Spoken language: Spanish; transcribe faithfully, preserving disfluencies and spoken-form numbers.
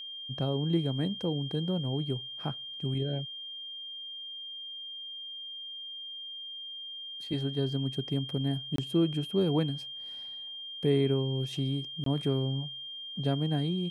Dado un ligamento o un tendón, obvio. Ja, yo hubiera, sí, eso ya es de mucho tiempo, nea. Yo estuve, yo estuve de buenas, pero sí, no, yo llamen ahí,